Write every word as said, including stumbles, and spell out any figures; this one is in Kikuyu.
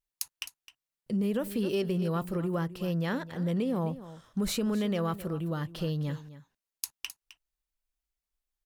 Nairobi ĩ thĩinĩ wa bũrũri wa Kenya na nĩyo mũciĩ mũnene wa bũrũri wa Kenya.